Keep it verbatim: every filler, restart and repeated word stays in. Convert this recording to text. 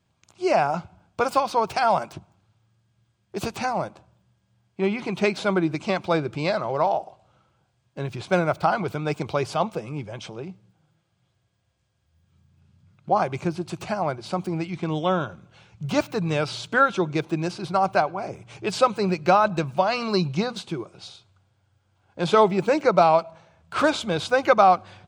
Yeah, but it's also a talent. It's a talent. You know, you can take somebody that can't play the piano at all, and if you spend enough time with them, they can play something eventually. Why? Because it's a talent. It's something that you can learn. Giftedness, spiritual giftedness, is not that way. It's something that God divinely gives to us. And so if you think about Christmas, think about